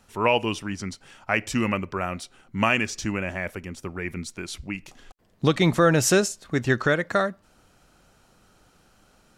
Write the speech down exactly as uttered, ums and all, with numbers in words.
For all those reasons, I too am on the Browns minus two and a half against the Ravens this week. Looking for an assist with your credit card?